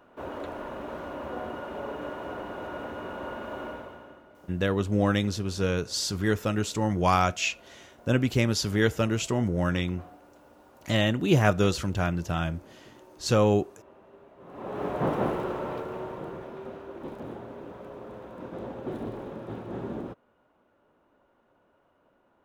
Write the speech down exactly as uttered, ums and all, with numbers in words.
There was warnings. It was a severe thunderstorm watch. Then it became a severe thunderstorm warning. And we have those from time to time. So